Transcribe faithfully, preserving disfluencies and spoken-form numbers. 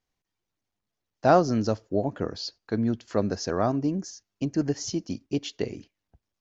Thousands of walkers commute from the surroundings into the city each day.